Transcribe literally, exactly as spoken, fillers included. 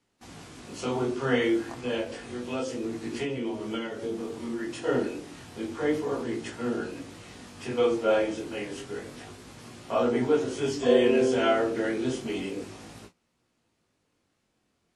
So we pray that your blessing would continue on America, but we return. We pray for a return to those values that made us great. Father, be with us this day and this hour during this meeting.